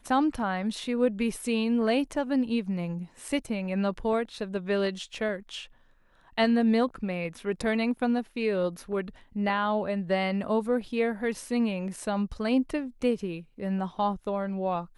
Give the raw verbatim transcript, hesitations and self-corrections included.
Sometimes she would be seen late of an evening, sitting in the porch of the village church, and the milkmaids returning from the fields would now and then overhear her singing some plaintive ditty in the hawthorn walk.